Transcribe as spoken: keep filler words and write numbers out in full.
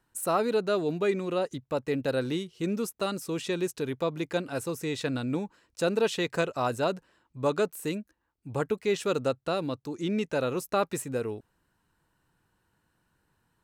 ಸಾವಿರದ ಒಂಬೈನೂರ ಇಪ್ಪತ್ತೆಂಟರಲ್ಲಿ, ಹಿಂದೂಸ್ತಾನ್ ಸೋಷಿಯಲಿಸ್ಟ್ ರಿಪಬ್ಲಿಕನ್ ಅಸೋಸಿಯೇಷನ್ ಅನ್ನು ಚಂದ್ರಶೇಖರ್ ಆಜಾದ್, ಭಗತ್ ಸಿಂಗ್, ಭಟುಕೇಶ್ವರ್ ದತ್ತ ಮತ್ತು ಇನ್ನಿತರರು ಸ್ಥಾಪಿಸಿದರು.